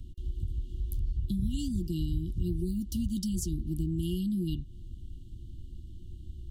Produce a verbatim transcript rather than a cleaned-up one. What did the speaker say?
A while ago, I rode through the desert with a man who had